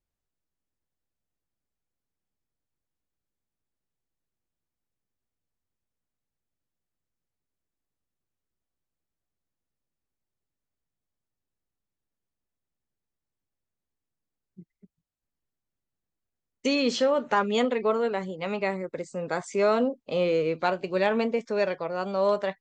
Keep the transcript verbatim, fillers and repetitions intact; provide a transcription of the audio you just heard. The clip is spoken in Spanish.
Sí, yo también recuerdo las dinámicas de presentación, eh, particularmente estuve recordando otras